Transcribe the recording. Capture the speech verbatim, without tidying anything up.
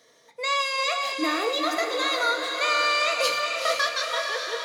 ねえ、何にもしたくないのねえ